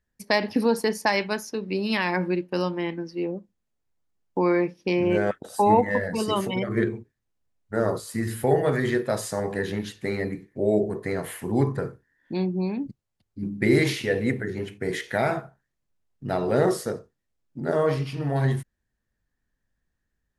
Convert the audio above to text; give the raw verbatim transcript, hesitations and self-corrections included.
Espero que você saiba subir em árvore, pelo menos, viu? Porque Não, sim, pouco, é. Se pelo for uma, menos. ve- não, se for uma vegetação que a gente tem ali coco, tenha fruta Uhum. e peixe ali para a gente pescar na lança, não, a gente não morre de